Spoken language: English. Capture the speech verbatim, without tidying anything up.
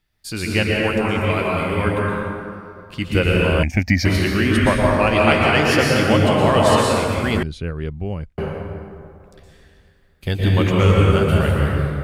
This is again four twenty-five New York. Keep that in mind. fifty-six degrees, partner body height today, seventy-one tomorrow, seventy-three in this area. Boy, can't do much better than that, frankly.